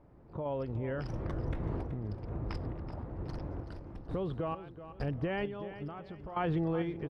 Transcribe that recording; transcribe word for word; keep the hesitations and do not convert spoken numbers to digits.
calling here. Hmm. Bill's gone. And Daniel, not surprisingly,